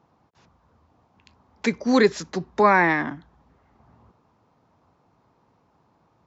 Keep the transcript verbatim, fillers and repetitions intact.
ты курица тупая